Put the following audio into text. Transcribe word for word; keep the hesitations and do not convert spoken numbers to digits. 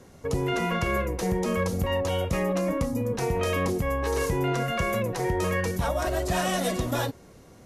I wanna try it, man.